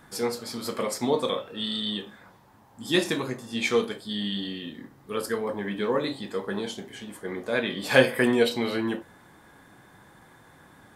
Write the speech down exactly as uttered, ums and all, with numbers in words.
Всем спасибо за просмотр, и если вы хотите еще такие разговорные видеоролики, то, конечно, пишите в комментарии, я их, конечно же, не...